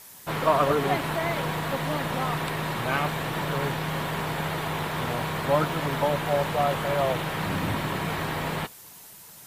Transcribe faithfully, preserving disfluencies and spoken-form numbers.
Oh, I really want massive, really, you know, larger than golf ball size hail.